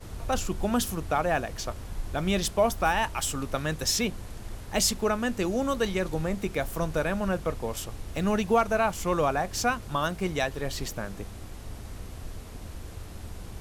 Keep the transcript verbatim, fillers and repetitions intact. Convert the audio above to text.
su come sfruttare Alexa. La mia risposta è assolutamente sì. È sicuramente uno degli argomenti che affronteremo nel percorso e non riguarderà solo Alexa, ma anche gli altri assistenti.